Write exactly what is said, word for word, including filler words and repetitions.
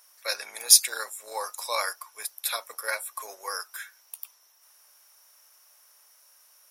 by the Minister of War Clark with topographical work.